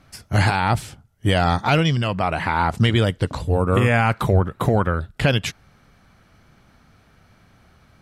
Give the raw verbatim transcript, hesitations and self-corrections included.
A half. Yeah. I don't even know about a half. Maybe like the quarter. Yeah, quarter. Quarter. Kind of. Tr-